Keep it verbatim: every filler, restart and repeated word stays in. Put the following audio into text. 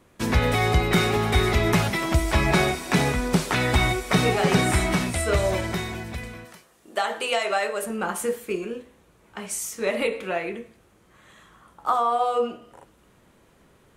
Okay guys, so that D I Y was a massive fail. I swear I tried. Um,